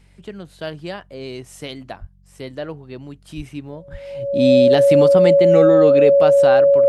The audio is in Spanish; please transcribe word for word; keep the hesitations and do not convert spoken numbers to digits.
Mucha nostalgia, eh, Zelda. Zelda lo jugué muchísimo y lastimosamente no lo logré pasar porque